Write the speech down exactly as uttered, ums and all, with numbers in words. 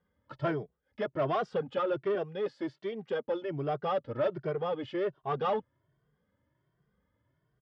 થયું કે પ્રવાસ સંચાલકે અમને સિસ્ટીન ચેપલની મુલાકાત રદ કરવા વિશે અગાઉ